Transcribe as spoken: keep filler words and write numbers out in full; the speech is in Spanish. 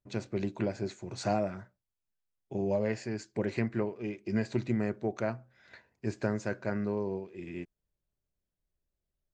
muchas películas es forzada. O a veces, por ejemplo, eh, en esta última época están sacando eh,